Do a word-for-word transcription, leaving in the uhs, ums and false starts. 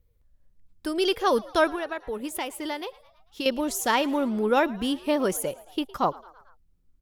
তুমি লিখা উত্তৰবোৰ এবাৰ পঢ়ি চাইছিলানে? সেইবোৰ চাই মোৰ মূৰৰ বিষহে হৈছে। শিক্ষক